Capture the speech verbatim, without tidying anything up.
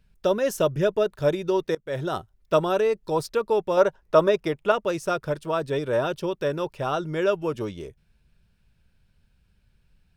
તમે સભ્યપદ ખરીદો તે પહેલાં, તમારે કોસ્ટ્કો પર તમે કેટલા પૈસા ખર્ચવા જઈ રહ્યા છો તેનો ખ્યાલ મેળવવો જોઇએ.